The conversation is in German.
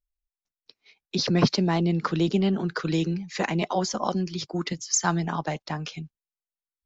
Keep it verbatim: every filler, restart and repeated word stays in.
Ich möchte meinen Kolleginnen und Kollegen für eine außerordentlich gute Zusammenarbeit danken.